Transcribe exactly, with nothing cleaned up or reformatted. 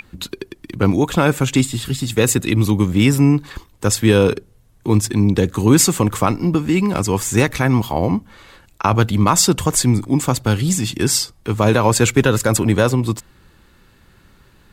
Und beim Urknall, verstehe ich dich richtig, wäre es jetzt eben so gewesen, dass wir uns in der Größe von Quanten bewegen, also auf sehr kleinem Raum, aber die Masse trotzdem unfassbar riesig ist, weil daraus ja später das ganze Universum so